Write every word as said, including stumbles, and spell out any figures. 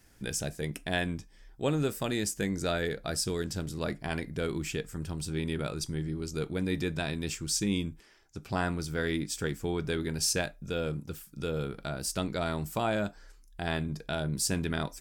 this, I think. And one of the funniest things I, I saw in terms of like anecdotal shit from Tom Savini about this movie was that when they did that initial scene, the plan was very straightforward. They were going to set the the, the uh, stunt guy on fire and um, send him out